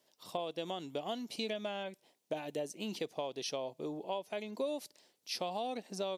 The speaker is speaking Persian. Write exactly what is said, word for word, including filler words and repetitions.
خادمان به آن پیرمرد بعد از اینکه پادشاه به او آفرین گفت چهار هزار